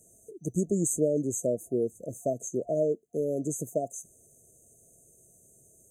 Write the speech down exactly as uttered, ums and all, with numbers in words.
the people you surround yourself with affects your art and just affects